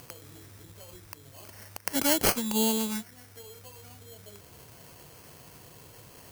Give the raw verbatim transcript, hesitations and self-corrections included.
короче головы.